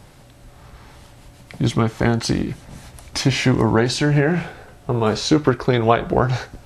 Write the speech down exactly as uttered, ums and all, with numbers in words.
Use my fancy tissue eraser here on my super clean whiteboard.